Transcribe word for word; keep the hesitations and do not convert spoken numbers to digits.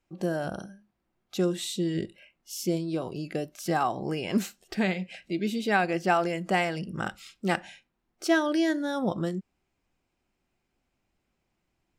的就是先有一个教练，对，你必须需要一个教练带领嘛。那教练呢，我们